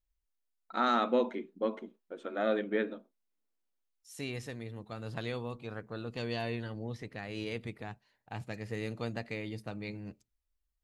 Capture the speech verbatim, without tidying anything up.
Ah, Bucky, Bucky, el soldado de invierno. Sí, ese mismo, cuando salió Bucky, recuerdo que había ahí una música ahí épica, hasta que se dieron cuenta que ellos también